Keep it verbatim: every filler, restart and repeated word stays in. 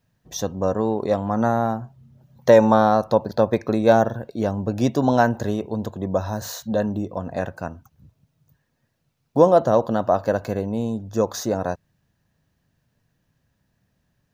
episode baru yang mana tema topik-topik liar yang begitu mengantri untuk dibahas dan di on air-kan. Gue gak tahu kenapa akhir-akhir ini jokes yang rat